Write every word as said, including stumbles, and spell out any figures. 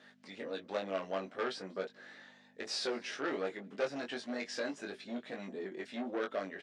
you can't really blame it on one person, but it's so true. Like, doesn't it just make sense that if you can, if you work on your